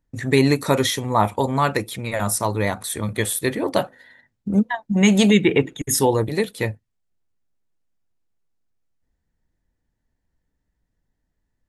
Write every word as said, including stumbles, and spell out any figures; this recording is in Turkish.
Çünkü belli karışımlar, onlar da kimyasal reaksiyon gösteriyor da ne, ne gibi bir etkisi olabilir ki?